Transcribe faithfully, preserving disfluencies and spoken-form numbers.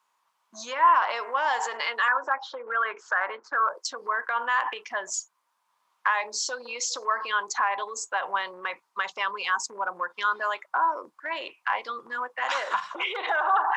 Yeah, it was. And, and I was actually really excited to to work on that because I'm so used to working on titles that when my, my family asks me what I'm working on, they're like, oh, great. I don't know what that is. You know?